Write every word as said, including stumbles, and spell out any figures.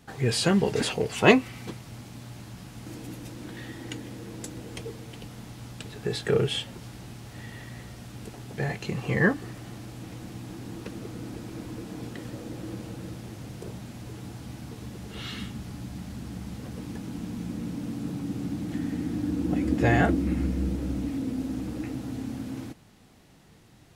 reassemble this whole thing. So this goes back in here. Like that.